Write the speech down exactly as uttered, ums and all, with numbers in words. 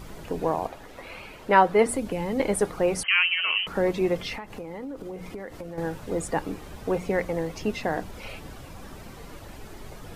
the world. Now this again is a place I encourage you to check in with your inner wisdom, with your inner teacher.